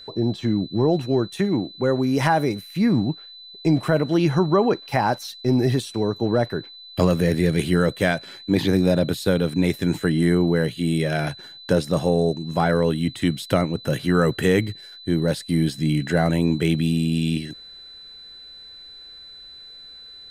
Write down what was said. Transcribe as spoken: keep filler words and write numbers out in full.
into World War Two, where we have a few incredibly heroic cats in the historical record. I love the idea of a hero cat. It makes me think of that episode of Nathan For You where he uh, does the whole viral YouTube stunt with the hero pig who rescues the drowning baby.